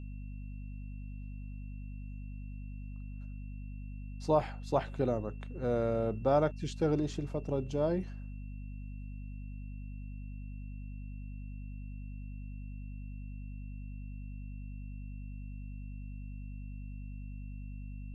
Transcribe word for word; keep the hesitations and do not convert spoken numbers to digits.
صح صح كلامك. أه بالك تشتغل إشي الفترة الجاي؟